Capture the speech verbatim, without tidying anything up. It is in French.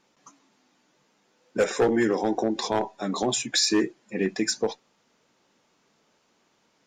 La formule rencontrant un grand succès, elle est exportée.